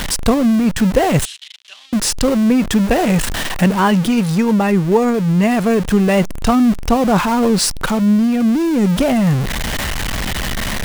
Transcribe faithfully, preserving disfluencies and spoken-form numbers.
stone me to death, stone me to death, and I'll give you my word never to let Tom Totherhouse come near me again."